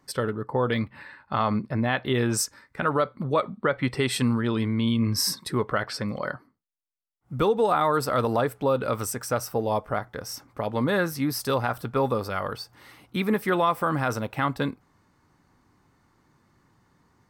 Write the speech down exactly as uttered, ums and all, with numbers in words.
started recording, um, and that is kind of rep- what reputation really means to a practicing lawyer. Billable hours are the lifeblood of a successful law practice. Problem is, you still have to bill those hours. Even if your law firm has an accountant,